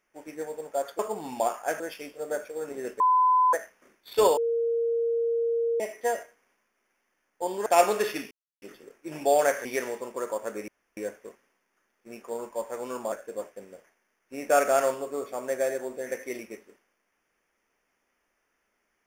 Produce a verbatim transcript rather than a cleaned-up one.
কুকিজের মতন কাজ করো আর করে সেই কোনো ব্যবসা করে নিজেদের সো একটা অন্য তার মধ্যে শিল্পী ছিল ইনবর্ন একটা নিজের মতন করে কথা বেরিয়ে আসতো তিনি কোনো কথাগুলো মারতে পারতেন না তিনি তার গান অন্য কেউ সামনে গাইলে বলতেন এটা কে লিখেছে